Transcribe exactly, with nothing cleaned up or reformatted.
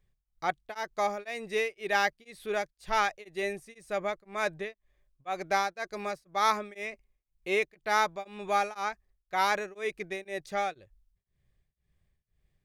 अट्टा कहलनि जे इराकी सुरक्षा एजेंसीसभक मध्य बगदादक मस्बाहमे एक टा बमवला कार रोकि देने छल।